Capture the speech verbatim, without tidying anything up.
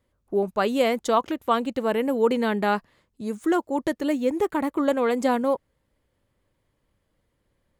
உன் பையன் சாக்லெட் வாங்கிட்டு வரேன்னு ஓடினான்டா... இவ்ளோ கூட்டத்துல எந்த கடைக்குள்ள நுழைஞ்சானோ...